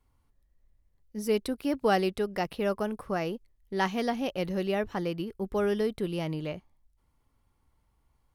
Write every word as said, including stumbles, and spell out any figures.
জেতুকীয়ে পোৱালীটোক গাখীৰ অকণ খুৱাই লাহে লাহে এঢলীয়াৰ ফালেদি ওপৰলৈ তুলি আনিলে